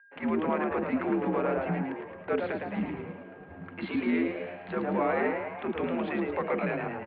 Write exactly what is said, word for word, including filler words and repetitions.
कि वो तुम्हारे पति को दोबारा जीवित कर सकती है, इसीलिए जब वो आए तो तुम उसे पकड़ लेना।